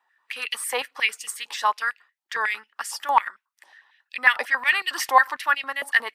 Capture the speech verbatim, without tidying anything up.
locate a safe place to seek shelter during a storm. Now, if you're running to the store for twenty minutes and it